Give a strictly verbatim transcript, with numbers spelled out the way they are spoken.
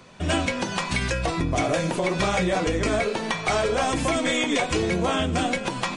Para informar y alegrar a la familia cubana.